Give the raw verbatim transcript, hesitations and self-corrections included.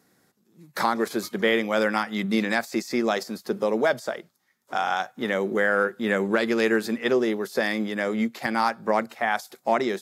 Congress was debating whether or not you'd need an F C C license to build a website. Uh, you know, where, you know, regulators in Italy were saying, you know, you cannot broadcast audio